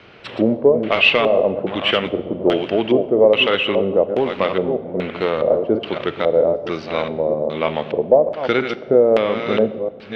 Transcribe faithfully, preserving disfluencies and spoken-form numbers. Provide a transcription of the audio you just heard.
scumpă, așa am făcut și anul trecut două poduri pe Valea Șaișului lângă Apol, mai avem încă acest pod pe care astăzi l-am aprobat. Cred că